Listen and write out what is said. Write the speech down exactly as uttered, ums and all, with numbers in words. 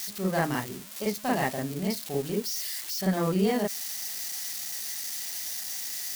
El programari és pagat amb diners públics, se n'hauria de